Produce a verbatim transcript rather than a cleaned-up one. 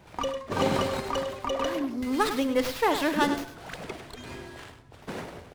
I'm loving this treasure hunt.